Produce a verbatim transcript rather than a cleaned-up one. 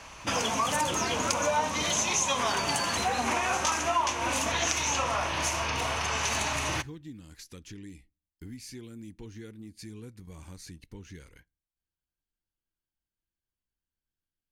V hodinách stačili vysilení požiarníci ledva hasiť požiare.